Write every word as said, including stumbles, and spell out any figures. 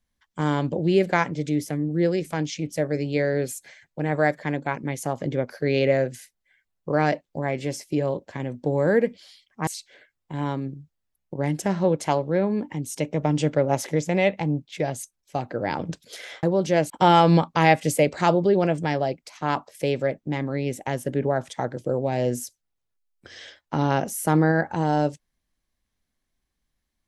Um, but we have gotten to do some really fun shoots over the years whenever I've kind of gotten myself into a creative rut where I just feel kind of bored. I um, rent a hotel room and stick a bunch of burlesquers in it and just fuck around. I will just, um, I have to say probably one of my like top favorite memories as a boudoir photographer was uh, summer of